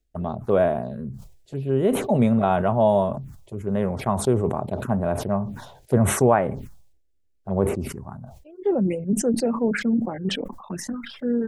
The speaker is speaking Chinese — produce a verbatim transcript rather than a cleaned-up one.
嘛，对，就是也挺有名的，然后就是那种上岁数吧，他看起来非常非常帅，我挺喜欢的。因为这个名字《最后生还者》好像是